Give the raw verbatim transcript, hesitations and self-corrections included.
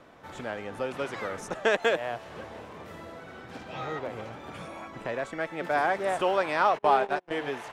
shenanigans. Those those are gross. Yeah. What have we got here? Okay, Dashi making it back, yeah. Stalling out, but that move is